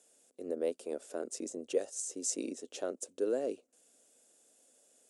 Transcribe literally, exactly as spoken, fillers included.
In the making of fancies and jests he sees a chance of delay.